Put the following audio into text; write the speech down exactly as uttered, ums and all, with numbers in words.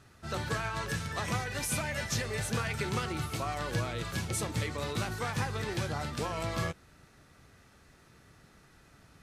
The brown, I heard the sight of Jimmy's making money far away. Some people left for heaven without war.